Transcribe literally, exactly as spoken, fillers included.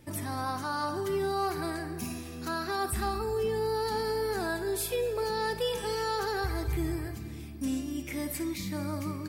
草原啊草原，驯马的阿哥，你可曾受